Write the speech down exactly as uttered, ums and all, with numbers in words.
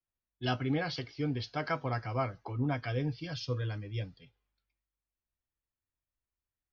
La primera sección destaca por acabar con una cadencia sobre la mediante.